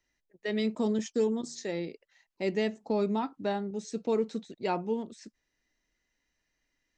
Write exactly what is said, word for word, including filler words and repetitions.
Demin konuştuğumuz şey hedef koymak. Ben bu sporu tut ya bu